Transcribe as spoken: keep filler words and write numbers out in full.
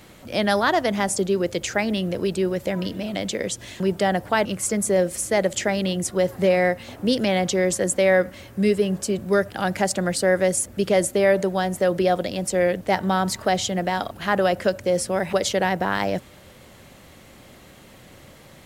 And a lot of it has to do with the training that we do with their meat managers. We've done a quite extensive set of trainings with their meat managers as they're moving to work on customer service, because they're the ones that will be able to answer that mom's question about how do I cook this or what should I buy.